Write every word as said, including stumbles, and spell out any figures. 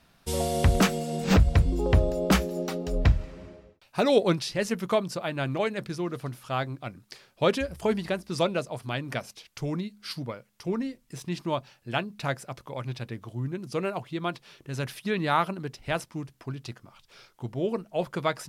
Hallo und herzlich willkommen zu einer neuen Episode von Fragen an. Heute freue ich mich ganz besonders auf meinen Gast, Toni Schuberl. Toni ist nicht nur Landtagsabgeordneter der Grünen, sondern auch jemand, der seit vielen Jahren mit Herzblut Politik macht. Geboren, aufgewachsen